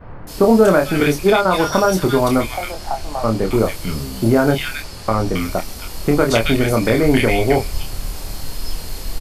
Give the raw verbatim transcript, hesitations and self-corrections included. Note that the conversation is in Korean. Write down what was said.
조금 전에 말씀드린 일 안하고 삼 안 조정하면 팔천사십만 원 되고요. 음. 이 안은 십만 원 됩니다. 지금까지 말씀드린 건 매매인 경우고